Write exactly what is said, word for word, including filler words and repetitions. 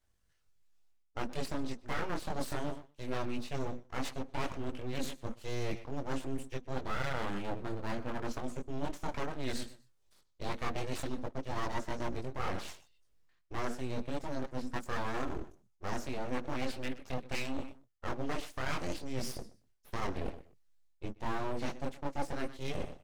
A questão de ter uma solução, realmente eu acho que eu foco muito nisso, porque como eu gosto muito de codar em algum lugar de programação, eu fico muito focado nisso. E acabei deixando um pouco de lado essas habilidades. Mas assim, eu tô entendendo o que você está falando, mas assim, eu reconheço mesmo que eu tenho algumas falhas nisso, sabe? Então, já estou te confessando aqui,